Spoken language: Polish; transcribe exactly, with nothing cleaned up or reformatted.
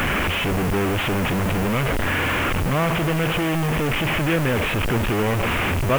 żeby było jeszcze więcej na trybunach. No a co do meczu, no to wszyscy wiemy, jak się skończyło.